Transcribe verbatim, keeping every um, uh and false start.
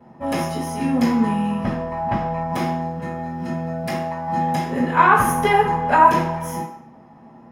It's just you and me. Then I step back.